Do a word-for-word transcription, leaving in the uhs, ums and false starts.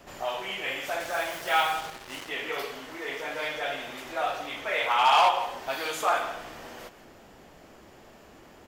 好 ，v 等于三三一加零点六 t，v 等于三三一加零点六 t，知道，请你背好，那就是算